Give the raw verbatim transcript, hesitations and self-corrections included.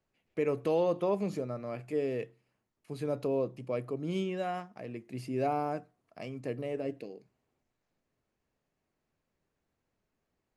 Pero todo, todo funciona, ¿no? Es que funciona todo, tipo, hay comida, hay electricidad, hay internet, hay todo.